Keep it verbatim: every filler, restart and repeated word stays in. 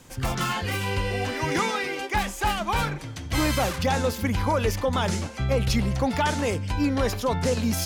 Comali. ¡Uy, uy, uy! ¡Qué sabor! Prueba ya los frijoles Comali, el chili con carne y nuestro delicioso